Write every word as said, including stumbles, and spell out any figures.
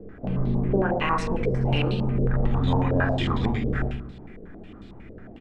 Or ask me to stay.